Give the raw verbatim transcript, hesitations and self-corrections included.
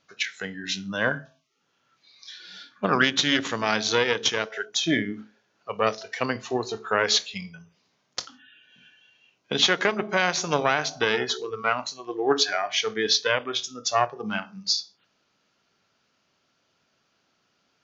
Put your fingers in there. I want to read to you from Isaiah chapter two about the coming forth of Christ's kingdom. And it shall come to pass in the last days, when the mountain of the Lord's house shall be established in the top of the mountains,